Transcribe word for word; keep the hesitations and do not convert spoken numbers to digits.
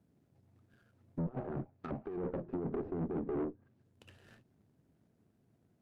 Baja a Pedro Castillo, presidente del Perú.